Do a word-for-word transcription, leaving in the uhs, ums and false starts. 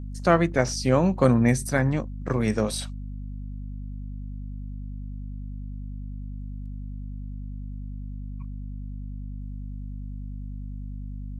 tu habitación con un extraño ruidoso.